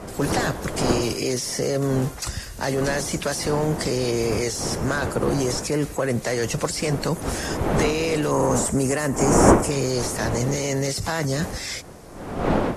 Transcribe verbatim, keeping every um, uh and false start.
Porque es, eh, hay una situación que es macro y es que el cuarenta y ocho por ciento de los migrantes que están en, en España